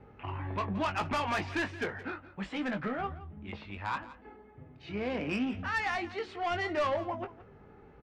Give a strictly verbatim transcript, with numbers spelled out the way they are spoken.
But what about my sister? We're saving a girl? Is she hot? Jay, I, I just want to know what... what